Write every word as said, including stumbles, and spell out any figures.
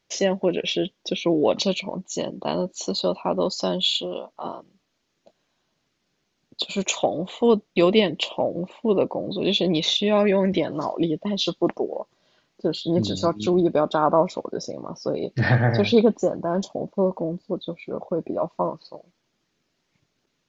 线，或者是就是我这种简单的刺绣，它都算是嗯，就是重复，有点重复的工作，就是你需要用一点脑力，但是不多，就是你只需要嗯，注意不要扎到手就行嘛，所以就是一个简单重复的工作，就是会比较放松。